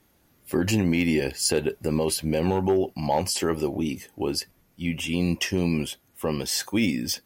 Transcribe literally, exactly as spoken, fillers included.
Virgin Media said the most memorable Monster of the Week was Eugene Toombs from Squeeze.